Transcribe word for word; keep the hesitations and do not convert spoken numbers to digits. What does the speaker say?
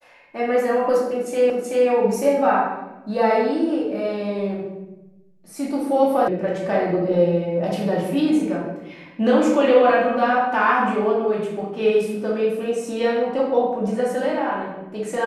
É, mas é uma coisa que tem que ser, você observar. E aí, é, se tu for fazer, praticar é, atividade física, não escolher o horário da tarde ou à noite, porque isso também influencia no teu corpo desacelerar, né? Tem que ser